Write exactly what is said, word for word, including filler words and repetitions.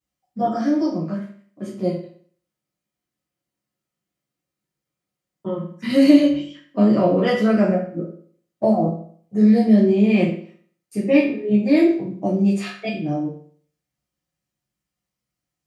너가 한국어인가? 어쨌든 어. 어, 어, 오래 들어가면 어 누르면은 이제 맨 위에는 언니 자택 나오고